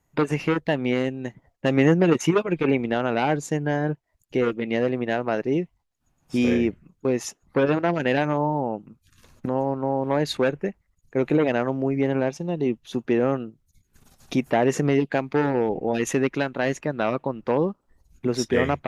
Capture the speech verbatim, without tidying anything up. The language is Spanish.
P S G también, también es merecido porque eliminaron al Arsenal, que venía de eliminar al Madrid, y Sí, pues fue de una manera no, no, no, no de suerte. Creo que le ganaron muy bien al Arsenal y supieron quitar ese medio campo o a ese Declan Rice que andaba con todo, lo supieron sí.